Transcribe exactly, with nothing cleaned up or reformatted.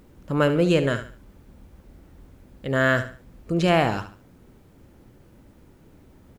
ทำไมมันไม่เย็นอ่ะไอ้นาเพิ่งแช่เหรอ